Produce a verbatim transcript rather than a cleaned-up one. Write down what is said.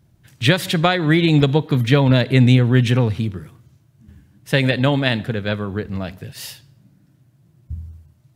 just by reading the book of Jonah in the original Hebrew, saying that no man could have ever written like this.